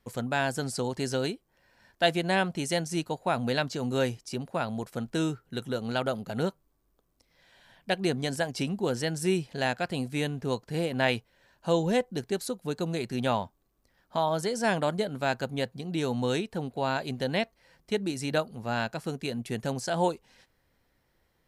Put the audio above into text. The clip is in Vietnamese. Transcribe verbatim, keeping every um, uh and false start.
một phần ba dân số thế giới. Tại Việt Nam thì Gen Z có khoảng mười lăm triệu người, chiếm khoảng một phần tư lực lượng lao động cả nước. Đặc điểm nhận dạng chính của Gen Z là các thành viên thuộc thế hệ này hầu hết được tiếp xúc với công nghệ từ nhỏ. Họ dễ dàng đón nhận và cập nhật những điều mới thông qua Internet, thiết bị di động và các phương tiện truyền thông xã hội.